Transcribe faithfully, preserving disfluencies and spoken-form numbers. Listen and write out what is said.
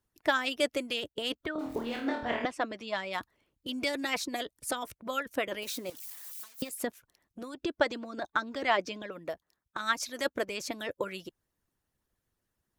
കായികത്തിന്റെ ഏറ്റവും ഉയർന്ന ഭരണസമിതിയായ international softball ഫെഡറേഷനിൽ I S F നൂറ്റി പതിമൂന്ന് അംഗരാജ്യങ്ങളുണ്ട്, ആശ്രിത പ്രദേശങ്ങൾ ഒഴികെ.